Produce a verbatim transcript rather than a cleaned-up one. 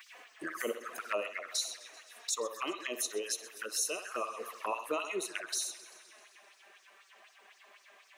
you're going to put the value x. So our final answer is a set of auth values x.